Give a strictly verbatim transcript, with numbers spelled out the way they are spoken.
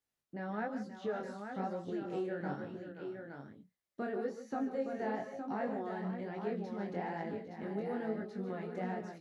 Now I was just probably eight or nine, eight or nine. But it was something that I won, and I gave it to my dad, and we went over to my dad's